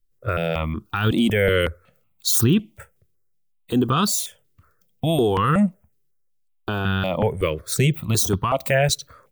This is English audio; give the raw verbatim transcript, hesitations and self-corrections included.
um, I would either sleep in the bus or, uh, or well, sleep, listen to a podcast,